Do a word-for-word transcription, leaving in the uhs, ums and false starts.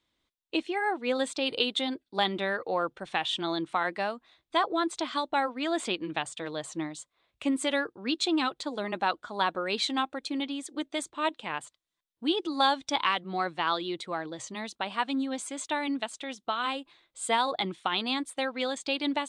If you're a real estate agent, lender, or professional in Fargo that wants to help our real estate investor listeners, consider reaching out to learn about collaboration opportunities with this podcast. We'd love to add more value to our listeners by having you assist our investors buy, sell, and finance their real estate investments.